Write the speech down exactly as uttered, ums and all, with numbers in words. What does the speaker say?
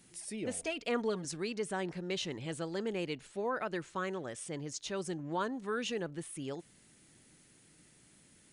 seal. The State Emblems Redesign Commission has eliminated four other finalists and has chosen one version of the seal.